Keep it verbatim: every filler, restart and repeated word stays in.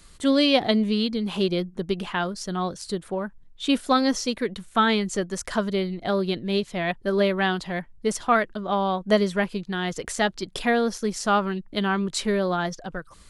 Julia envied and hated the big house and all it stood for. She flung a secret defiance at this coveted and elegant Mayfair that lay around her, this heart of all that is recognized, accepted, carelessly sovereign in our materialized upper class.